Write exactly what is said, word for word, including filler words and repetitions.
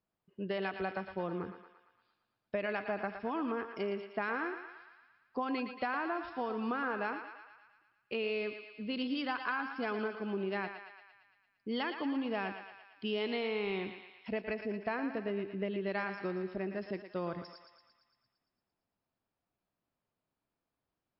de la plataforma. Pero la plataforma está conectada, formada, eh, dirigida hacia una comunidad. La comunidad tiene representantes de, de liderazgo de diferentes sectores.